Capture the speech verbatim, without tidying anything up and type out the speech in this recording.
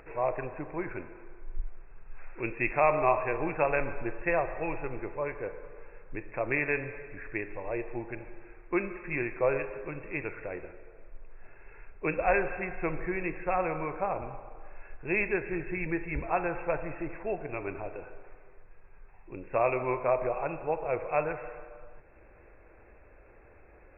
Fragen zu prüfen. Und sie kam nach Jerusalem mit sehr großem Gefolge, mit Kamelen, die Spezerei trugen, und viel Gold und Edelsteine. Und als sie zum König Salomo kam, redete sie mit ihm alles, was sie sich vorgenommen hatte. Und Salomo gab ihr Antwort auf alles,